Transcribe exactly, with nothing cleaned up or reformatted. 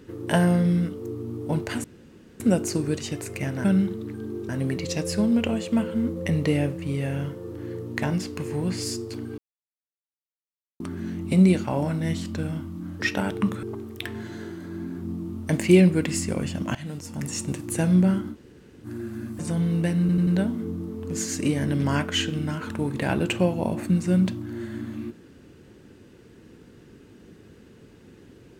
Ähm, und passend dazu würde ich jetzt gerne eine Meditation mit euch machen, in der wir ganz bewusst in die Rauhnächte starten können. Empfehlen würde ich sie euch am einundzwanzigsten Dezember. Sonnenwende. Das ist eher eine magische Nacht, wo wieder alle Tore offen sind.